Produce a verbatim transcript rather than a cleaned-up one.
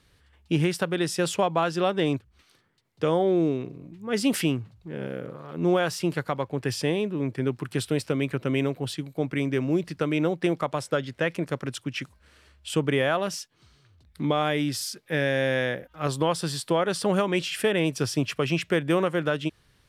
e restabelecer a sua base lá dentro. Então, mas enfim, é, não é assim que acaba acontecendo, entendeu? Por questões também que eu também não consigo compreender muito e também não tenho capacidade técnica para discutir sobre elas, mas é, as nossas histórias são realmente diferentes, assim, tipo, a gente perdeu, na verdade,